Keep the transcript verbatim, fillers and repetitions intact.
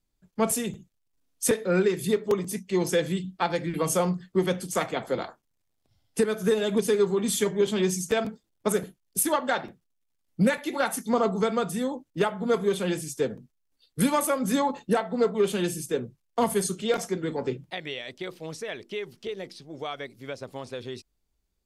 Menti, c'est levier politique qui a servi avec lui ensemble pour faire tout ça qu'il a fait là. C'est mettre des négociations révolution pour changer le système. Parce que si vous regardez, n'est qui pratiquement dans le gouvernement dit il y a goumé pour changer le système. Vivre ensemble dit il y a goumé pour changer le système. En fait, ce qui est ce que nous devons compter. Eh bien, qui est foncel, qui est l'ex pouvoir avec Vivre ensemble foncel.